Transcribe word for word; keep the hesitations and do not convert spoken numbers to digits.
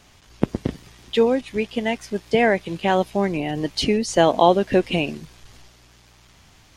George reconnects with Derek in California and the two sell all the cocaine.